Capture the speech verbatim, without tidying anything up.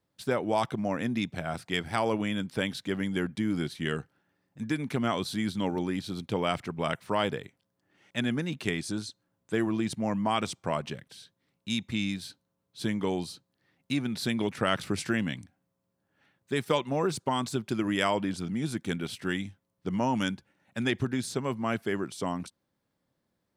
that Walk a More Indie Path gave Halloween and Thanksgiving their due this year and didn't come out with seasonal releases until after Black Friday. And in many cases, they released more modest projects, E Ps, singles, even single tracks for streaming. They felt more responsive to the realities of the music industry, the moment, and they produced some of my favorite songs.